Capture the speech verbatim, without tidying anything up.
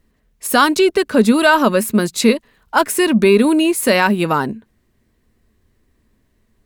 سانچی تہٕ کھجوراہوَس منٛز چھِ اکثر بیرونی سیاح یِوان۔